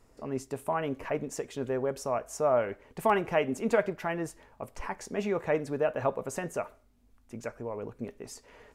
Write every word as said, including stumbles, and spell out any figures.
on this defining cadence section of their website. So, defining cadence, interactive trainers of tax measure your cadence without the help of a sensor. That's exactly why we're looking at this.